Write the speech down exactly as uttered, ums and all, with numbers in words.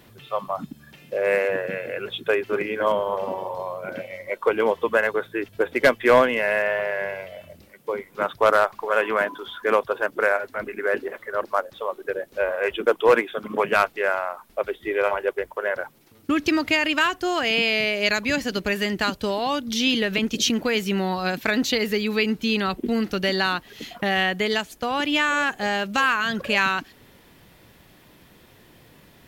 insomma eh, la città di Torino eh, accoglie molto bene questi, questi campioni e poi una squadra come la Juventus che lotta sempre a grandi livelli è anche normale insomma vedere eh, i giocatori che sono invogliati a, a vestire la maglia bianconera. L'ultimo che è arrivato è Rabiot, è stato presentato oggi, il venticinquesimo eh, francese juventino appunto della, eh, della storia, eh, va anche a